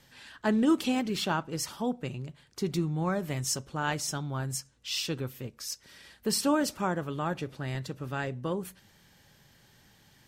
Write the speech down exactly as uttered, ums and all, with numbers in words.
A new candy shop is hoping to do more than supply someone's sugar fix. The store is part of a larger plan to provide both